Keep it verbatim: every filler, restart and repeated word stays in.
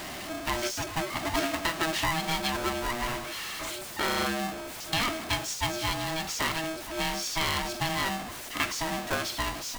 Excellent prospects.